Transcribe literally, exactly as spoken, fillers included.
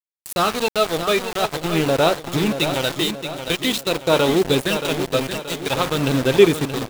ಸಾವಿರದ ಒಂಬೈನೂರ ಹದಿನೇಳರ ಜೂನ್ ತಿಂಗಳಲ್ಲಿ ಬ್ರಿಟಿಷ್ ಸರ್ಕಾರವು ಗೆಜೆಟ್ ಅನ್ನು ಗೃಹ ಬಂಧನದಲ್ಲಿ ಇರಿಸಿತು.